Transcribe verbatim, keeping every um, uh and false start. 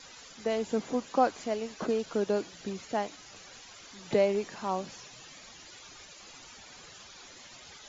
There is a food court selling Kuih Kodok beside Derrick's house.